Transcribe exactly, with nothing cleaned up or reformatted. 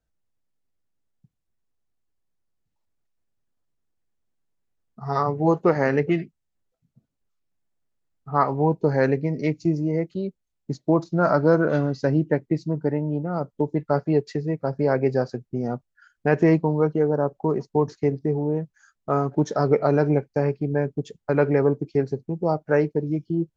हाँ वो तो है लेकिन, हाँ वो तो है लेकिन एक चीज ये है कि स्पोर्ट्स ना अगर अ, सही प्रैक्टिस में करेंगी ना आप, तो फिर काफी अच्छे से काफी आगे जा सकती हैं आप। मैं तो यही कहूंगा कि अगर आपको स्पोर्ट्स खेलते हुए अ, कुछ अग, अलग लगता है कि मैं कुछ अलग लेवल पे खेल सकती हूँ, तो आप ट्राई करिए कि